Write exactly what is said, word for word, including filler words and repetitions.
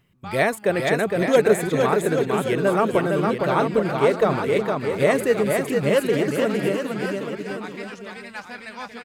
Case கனெக்ஷனை புது அட்ரஸ்க்கு மாத்துறதுக்கு என்னெல்லாம் பண்ணலாம் கால் பண்ணி கேட்காம கேட்காம கேஸ் ஏஜென்சிக்கு நேர்ல எதுக்கு வந்தீங்க?